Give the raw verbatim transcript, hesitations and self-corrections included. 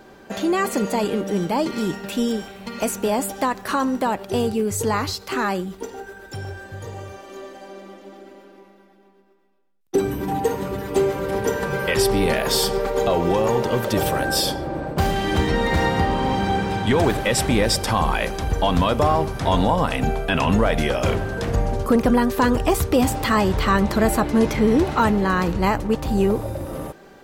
ที่น่าสนใจอื่นๆได้อีกที่ เอส บี เอส ดอท คอม ดอท เอ ยู สแลช ไทยเอส บี เอสA world of difference. You're with เอส บี เอส Thai on mobile, online and on radio. คุณกำลังฟัง เอส บี เอส ไทยทางโทรศัพท์มือถือออนไลน์และวิทยุ